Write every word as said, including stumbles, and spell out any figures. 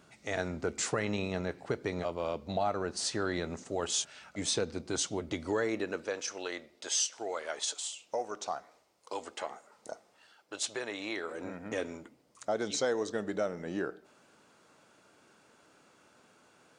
and the training and equipping of a moderate Syrian force. You said that this would degrade and eventually destroy ISIS. Over time. Over time. Yeah. It's been a year, and, mm-hmm. and I didn't you, say it was going to be done in a year.